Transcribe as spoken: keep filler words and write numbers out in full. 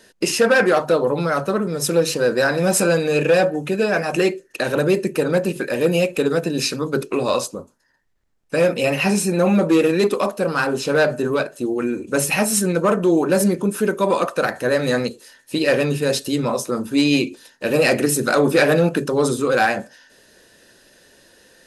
الشباب يعتبر هم يعتبروا بيمثلوا الشباب، يعني مثلا الراب وكده، يعني هتلاقي اغلبيه الكلمات اللي في الاغاني هي الكلمات اللي الشباب بتقولها اصلا. فاهم؟ يعني حاسس ان هم بيريليتوا اكتر مع الشباب دلوقتي وال... بس حاسس ان برضو لازم يكون في رقابه اكتر على الكلام. يعني في اغاني فيها شتيمه اصلا، في اغاني اجريسيف قوي، في اغاني ممكن تبوظ الذوق العام.